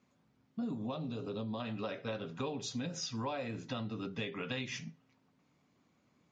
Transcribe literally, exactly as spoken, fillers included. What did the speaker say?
No wonder that a mind like that of Goldsmith's writhed under the degradation.